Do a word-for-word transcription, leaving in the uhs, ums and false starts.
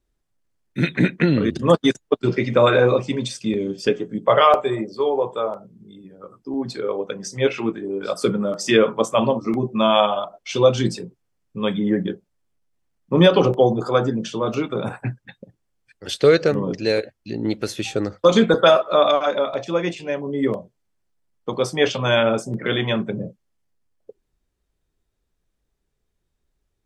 Ведь многие используют какие-то алхимические всякие препараты, и золото, и ртуть, вот они смешивают, и особенно все в основном живут на шиладжите, многие йоги. У меня тоже полный холодильник шиладжита. Что это вот. для, для непосвященных? Шиладжит – это очеловеченное мумиё, только смешанное с микроэлементами.